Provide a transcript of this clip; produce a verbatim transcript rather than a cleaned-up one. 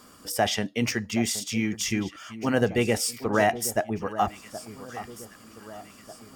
session introduced you to one of the biggest threats that we were up